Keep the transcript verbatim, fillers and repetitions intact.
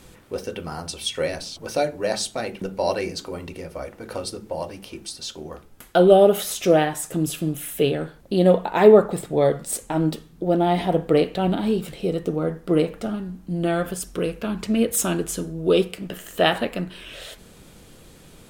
with the demands of stress. Without respite, the body is going to give out because the body keeps the score. A lot of stress comes from fear. You know, I work with words, and when I had a breakdown, I even hated the word breakdown, nervous breakdown. To me, it sounded so weak and pathetic, and